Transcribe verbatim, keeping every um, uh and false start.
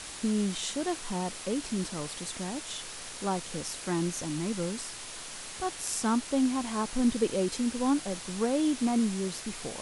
He should have had eighteen toes to stretch, like his friends and neighbors, but something had happened to the eighteenth one a great many years before.